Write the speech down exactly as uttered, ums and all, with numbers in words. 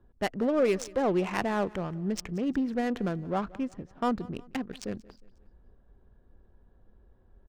That glorious spell we had out on Mister Maybe's ranch among the Rockies has haunted me ever since."